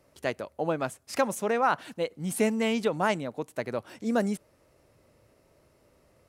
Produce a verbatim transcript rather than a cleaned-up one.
いきたいと思います。しかもそれは、ね、にせんねん以上前に起こってたけど、今に